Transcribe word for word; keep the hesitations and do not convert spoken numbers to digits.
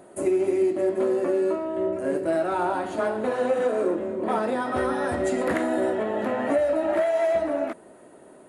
እጠራሻለሁ ማርያም አንቺን